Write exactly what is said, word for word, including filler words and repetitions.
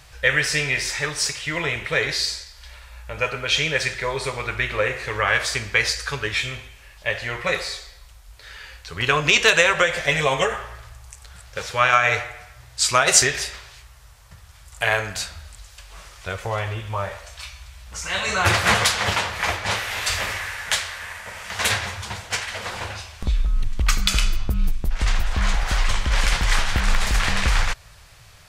everything is held securely in place and that the machine, as it goes over the big lake, arrives in best condition at your place. So we don't need that air brake any longer. That's why I slice it, and therefore I need my Stanley knife.